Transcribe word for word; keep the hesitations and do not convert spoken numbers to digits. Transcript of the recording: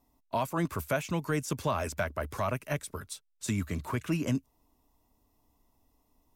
Offering professional-grade supplies backed by product experts so you can quickly and